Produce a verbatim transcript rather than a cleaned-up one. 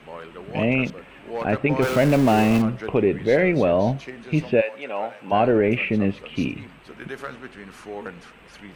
Right? I think a friend of mine put it very well. He said, you know, moderation is key. So the difference between four and three